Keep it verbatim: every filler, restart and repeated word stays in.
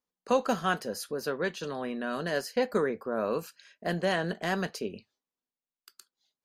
Pocahontas was originally known as Hickory Grove and then Amity.